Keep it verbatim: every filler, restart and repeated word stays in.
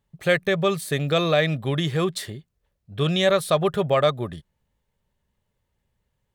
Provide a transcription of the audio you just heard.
Inflatable single line ଗୁଡ଼ି ହେଉଛି ଦୁନିଆର ସବୁଠୁ ବଡ଼ ଗୁଡ଼ି ।